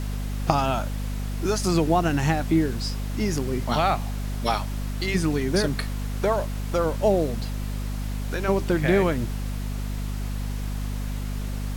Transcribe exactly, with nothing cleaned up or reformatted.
Uh, this is a one and a half years, easily. Wow. Wow. Easily. They're Some... they're they're old. They know what they're okay. doing.